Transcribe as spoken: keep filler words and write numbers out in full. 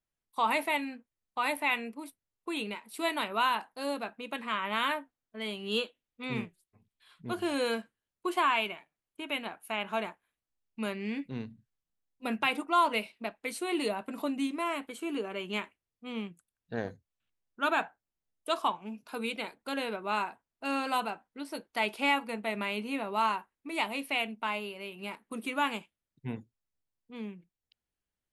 ขอให้แฟนขอให้แฟนผู้ผู้หญิงเนี่ยช่วยหน่อยว่าเออแบบมีปัญหานะอะไรอย่างนี้อืมอืมอืมก็คือผู้ชายเนี่ยที่เป็นแบบแฟนเขาเนี่ยเหมือนอืมเหมือนไปทุกรอบเลยแบบไปช่วยเหลือเป็นคนดีมากไปช่วยเหลืออะไรเงี้ยอืมเออแล้วแบบเจ้าของทวิตเนี่ยก็เลยแบบว่าเออเราแบบรู้สึกใจแคบเกินไปไหมที่แบบว่าไม่อยากให้แฟนไปอะไรอย่างเงี้ยคุณคิดว่าไงอืม อืม